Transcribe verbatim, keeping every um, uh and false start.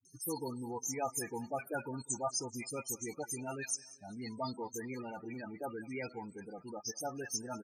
Esto con nubosidad compacta con chubascos dispersos y ocasionales. También bancos de niebla en la primera mitad del día con temperaturas estables sin grandes